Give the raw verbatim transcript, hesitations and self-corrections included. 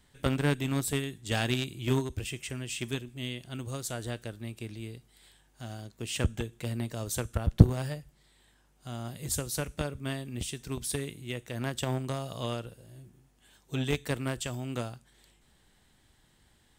पंद्रह दिनों से जारी योग प्रशिक्षण शिविर में अनुभव साझा करने के लिए आ, कुछ शब्द कहने का अवसर प्राप्त हुआ है। आ, इस अवसर पर मैं निश्चित रूप से यह कहना चाहूँगा और उल्लेख करना चाहूँगा